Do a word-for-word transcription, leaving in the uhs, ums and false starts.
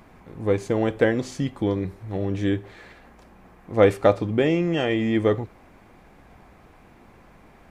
vai ser um eterno ciclo, onde vai ficar tudo bem, aí vai